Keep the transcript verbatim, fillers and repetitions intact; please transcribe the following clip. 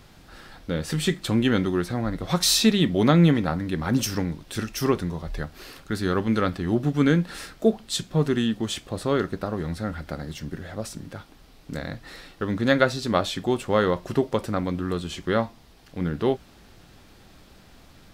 네, 습식 전기 면도기를 사용하니까 확실히 모낭염이 나는 게 많이 줄은, 줄어든 것 같아요. 그래서 여러분들한테 이 부분은 꼭 짚어드리고 싶어서 이렇게 따로 영상을 간단하게 준비를 해봤습니다. 네, 여러분 그냥 가시지 마시고 좋아요와 구독 버튼 한번 눌러주시고요. 오늘도